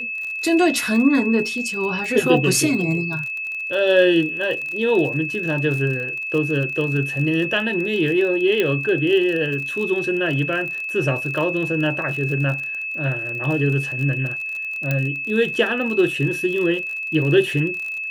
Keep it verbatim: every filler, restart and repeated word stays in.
针对成人的踢球，还是说不限年龄啊？呃，那因为我们基本上就是都是都是成年人，但那里面也有也有个别初中生呢，一般至少是高中生呢、大学生呢，呃，然后就是成人了，呃，因为加那么多群，是因为有的群